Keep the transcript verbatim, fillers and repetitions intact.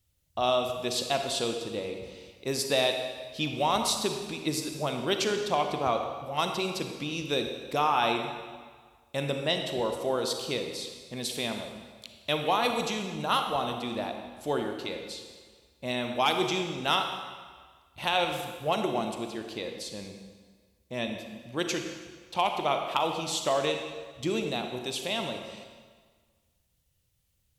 of this episode today is that he wants to be, is when Richard talked about wanting to be the guide and the mentor for his kids and his family. And why would you not want to do that for your kids? And why would you not have one-to-ones with your kids? And, and Richard talked about how he started doing that with his family.